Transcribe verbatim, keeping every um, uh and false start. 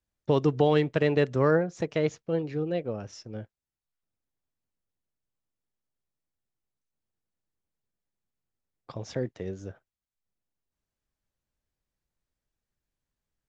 Todo bom empreendedor, você quer expandir o negócio, né? Com certeza.